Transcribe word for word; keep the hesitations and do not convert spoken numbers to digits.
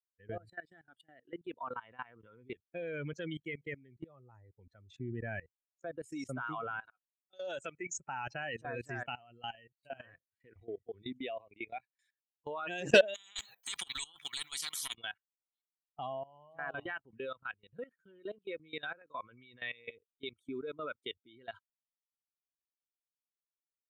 ได้ด้วยใช่ใช่ครับใช่เล่นเกมออนไลน์ได้ผมจำไม่ผิดเออมันจะมีเกมเกมหนึ่งที่ออนไลน์ผมจำชื่อไม่ได้ Fantasy Star ออนไลน์ครับเออ something star ใช่ Fantasy Star ออนไลน์ใช่เห็นโหผมนี่เบียวของจริงวะเพราะว่าที่ผมรู้ผมเล่นเวอร์ชันคอมไงอ๋อใช่แล้วญาติผมเดินผ่านเห็นเฮ้ยเคยเล่นเกมนี้นะแต่ก่อนมันมีใน GameCube ด้วยเมื่อแบบเจ็ดปีที่แล้ว